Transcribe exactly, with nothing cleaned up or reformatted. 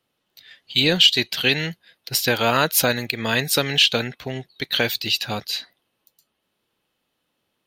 Hier steht drin, dass der Rat seinen Gemeinsamen Standpunkt bekräftigt hat.